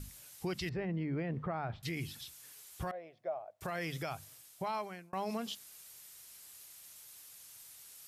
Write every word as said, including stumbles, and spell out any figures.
which is in you in Christ Jesus. Praise God. Praise God. While we're in Romans